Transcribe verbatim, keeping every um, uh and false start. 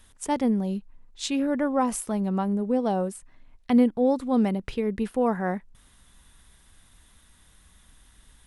Suddenly, she heard a rustling among the willows, and an old woman appeared before her.